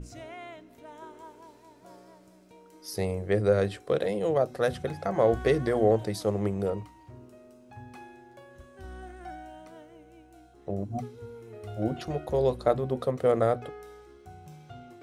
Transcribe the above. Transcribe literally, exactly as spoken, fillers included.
Sim, verdade. Porém, o Atlético ele tá mal. Perdeu ontem, se eu não me engano. O o último colocado do campeonato